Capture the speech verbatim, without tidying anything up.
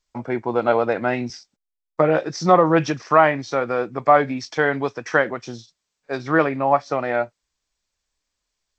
some people that know what that means. But it's not a rigid frame, so the, the bogies turn with the track, which is, is really nice on our